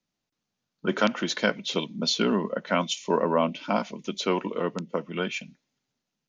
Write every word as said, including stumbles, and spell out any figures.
The country's capital, Maseru, accounts for around half of the total urban population.